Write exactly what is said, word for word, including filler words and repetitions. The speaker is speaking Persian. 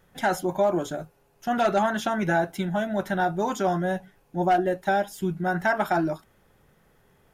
کسب و کار باشد، چون داده‌ها نشان می‌دهد تیم‌های متنوع و جامع مولدتر، سودمندتر و خلاق‌تر